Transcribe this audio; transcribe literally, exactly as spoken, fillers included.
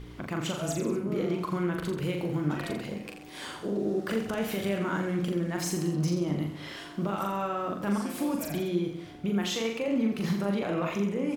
كم شخص بيقول بيقول لك هون مكتوب هيك وهون مكتوب هيك، وكل طائفة غير ما أنه يمكن من نفس الديانة. بقى تما نفوت بمشاكل يمكن الطريقة الوحيدة